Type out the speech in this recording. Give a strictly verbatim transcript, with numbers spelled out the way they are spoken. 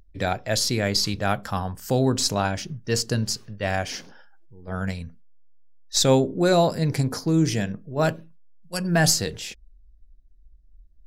dot scic dot com forward slash distance dash learning. So, Will, in conclusion, what what message